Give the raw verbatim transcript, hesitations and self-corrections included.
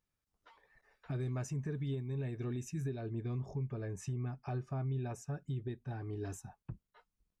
Además interviene en la hidrólisis del almidón junto a la enzima alfa-amilasa y beta-amilasa.